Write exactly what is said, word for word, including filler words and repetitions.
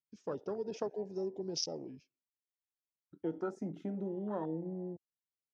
Que foi? Então eu vou deixar o convidado começar hoje. Eu tô sentindo um a um